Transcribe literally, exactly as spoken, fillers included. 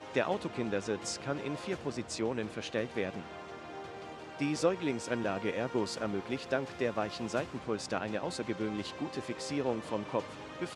Der Autokindersitz kann in vier Positionen verstellt werden. Die Säuglingsanlage Ergos ermöglicht dank der weichen Seitenpolster eine außergewöhnlich gute Fixierung vom Kopf,